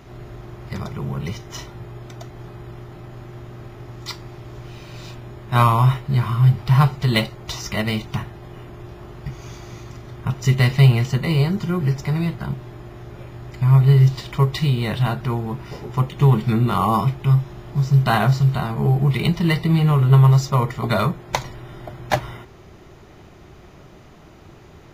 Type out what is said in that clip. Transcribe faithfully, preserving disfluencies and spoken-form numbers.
Det var dåligt. Ja, jag har inte haft det lätt, ska jag veta. Att sitta i fängelse, det är inte roligt, ska ni veta. Jag har blivit torterad och fått dåligt med mat och, och sånt där och sånt där. Och, och det är inte lätt i min ålder när man har svårt för att gå.